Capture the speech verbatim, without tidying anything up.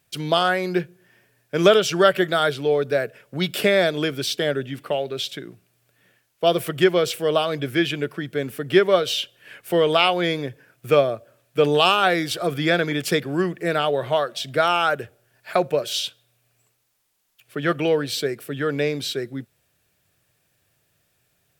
mind, and let us recognize, Lord, that we can live the standard you've called us to. Father, forgive us for allowing division to creep in. Forgive us for allowing the, the lies of the enemy to take root in our hearts. God, help us. For your glory's sake, for your name's sake, we